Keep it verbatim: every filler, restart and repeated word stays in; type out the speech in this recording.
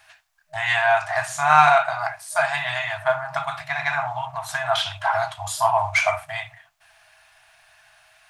هي تحسها تحسها هي هي فاهم، انت كنت كده كده مضغوط نفسيا عشان الامتحانات والسهر ومش عارف ايه.